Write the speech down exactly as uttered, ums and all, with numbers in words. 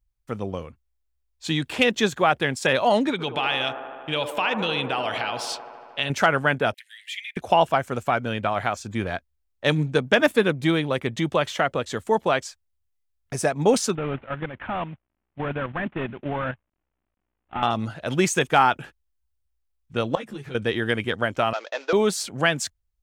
for the loan. So you can't just go out there and say, oh, I'm going to go buy a, you know, a five million dollars house and try to rent out the rooms. You need to qualify for the five million dollars house to do that. And the benefit of doing like a duplex, triplex, or fourplex is that most of those are going to come where they're rented, or um, at least they've got the likelihood that you're going to get rent on them. And those rents